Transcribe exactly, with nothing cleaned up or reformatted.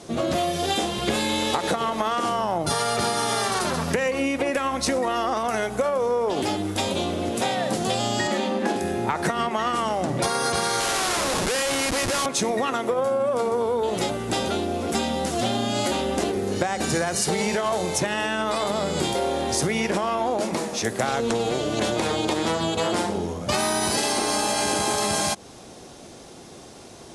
Oh, come on, baby, don't you wanna go? Oh, come on, baby, don't you wanna go back to that sweet old town, sweet home, Chicago?